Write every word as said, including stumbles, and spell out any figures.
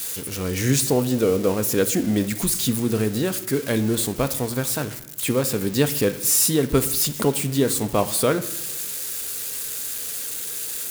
J'aurais juste envie d'en rester là-dessus, mais du coup, ce qui voudrait dire qu'elles ne sont pas transversales. Tu vois, ça veut dire que si elles peuvent, si quand tu dis elles sont pas hors sol,